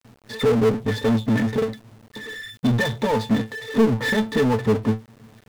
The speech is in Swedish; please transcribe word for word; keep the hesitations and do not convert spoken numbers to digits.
frågor på ståndsmätet. I detta avsnitt fortsätter vårt fokus